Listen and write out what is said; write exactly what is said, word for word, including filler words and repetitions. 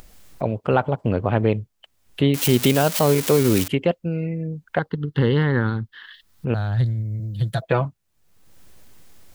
Ông cứ lắc lắc người qua hai bên. Thì thì tí nữa tôi tôi gửi chi tiết các cái tư thế hay là là hình hình tập cho.